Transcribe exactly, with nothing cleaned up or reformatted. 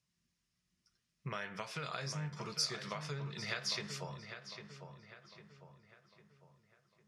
Mein Waffeleisen produziert Waffeln in Herzchenform.